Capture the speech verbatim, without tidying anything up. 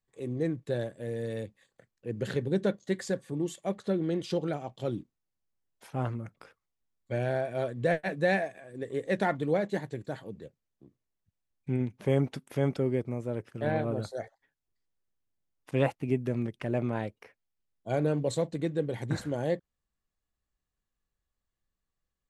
ان انت آه، بخبرتك تكسب فلوس اكتر من شغل اقل. فاهمك. فده ده اتعب دلوقتي هترتاح قدام. مم. فهمت فهمت وجهة نظرك في ده الموضوع ده. نصيحتي. فرحت جدا بالكلام معاك. انا انبسطت جدا بالحديث معاك.